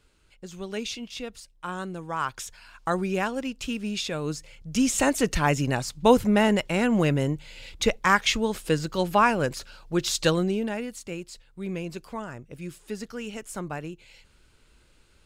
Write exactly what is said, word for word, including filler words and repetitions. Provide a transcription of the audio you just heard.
Is Relationships on the Rocks. Are reality T V shows desensitizing us, both men and women, to actual physical violence, which still in the United States remains a crime. If you physically hit somebody,